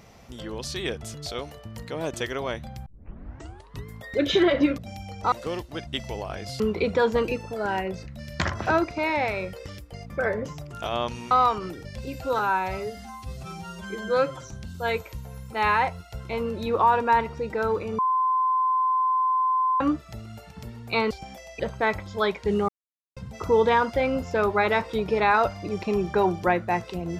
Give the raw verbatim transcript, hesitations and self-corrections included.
You will see it. So, go ahead, take it away. What should I do? Uh, go to, with equalize. And it doesn't equalize. Okay. First. Um. Um. Equalize. It looks like that, and you automatically go in and affect like the normal cooldown thing. So right after you get out, you can go right back in.